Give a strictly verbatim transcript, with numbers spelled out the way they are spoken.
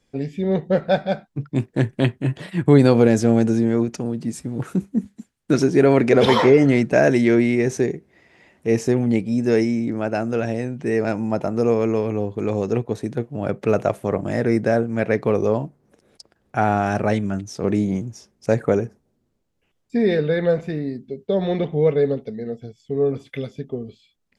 Malísimo. Uy, no, pero en ese momento sí me gustó muchísimo. No sé si era porque era pequeño y tal, y yo vi ese, ese muñequito ahí matando a la gente, ma- matando los, los, los, los otros cositos como el plataformero y tal. Me recordó a Rayman's Origins. ¿Sabes cuál es? Sí, el Rayman, sí. to- Todo el mundo jugó Rayman también. O sea, es uno de los clásicos